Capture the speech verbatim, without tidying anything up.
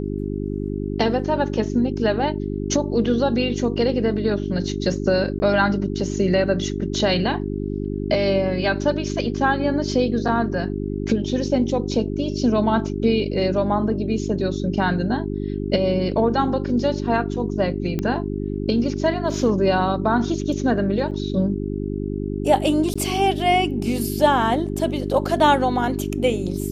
Evet, evet, kesinlikle ve çok ucuza birçok yere gidebiliyorsun açıkçası öğrenci bütçesiyle ya da düşük bütçeyle. Ee, Ya tabii işte İtalya'nın şeyi güzeldi. Kültürü seni çok çektiği için romantik bir e, romanda gibi hissediyorsun kendini. Ee, oradan bakınca hayat çok zevkliydi. İngiltere nasıldı ya? Ben hiç gitmedim biliyor musun? Ya İngiltere güzel. Tabii o kadar romantik değil.